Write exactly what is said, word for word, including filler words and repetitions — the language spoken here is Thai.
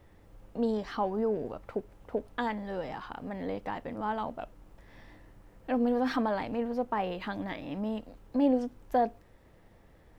มีเขาอยู่แบบทุกทุกอันเลยอะค่ะมันเลยกลายเป็นว่าเราแบบเราไม่รู้จะทำอะไรไม่รู้จะไปทางไหนไม่ไม่รู้จะ